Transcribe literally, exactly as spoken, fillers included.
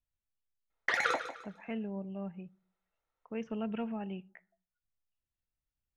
طب حلو والله. كويس والله، برافو عليك.